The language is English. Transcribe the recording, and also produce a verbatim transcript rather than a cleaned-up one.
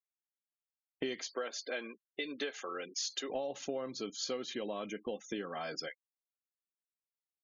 He expressed an indifference to all forms of sociological theorizing.